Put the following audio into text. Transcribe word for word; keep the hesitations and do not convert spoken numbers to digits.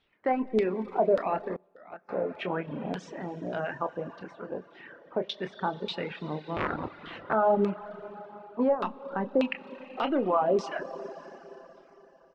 Thank you, other authors, for also joining us and uh, helping to sort of push this conversation along. Um, yeah, I think otherwise,